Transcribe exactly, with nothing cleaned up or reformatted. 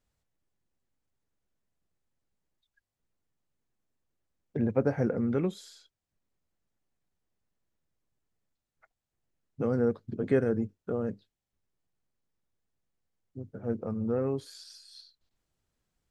اللي فتح الأندلس. ثواني، أنا كنت فاكرها دي، ثواني. فتح الأندلس.